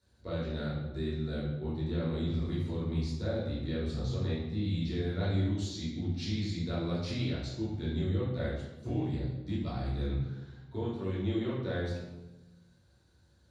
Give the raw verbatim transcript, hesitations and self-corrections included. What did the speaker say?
Pagina del quotidiano Il Riformista di Piero Sansonetti, i generali russi uccisi dalla C I A, scoop del New York Times, furia di Biden contro il New York Times